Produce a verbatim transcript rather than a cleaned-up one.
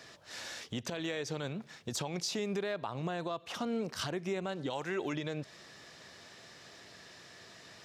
이탈리아에서는 정치인들의 막말과 편 가르기에만 열을 올리는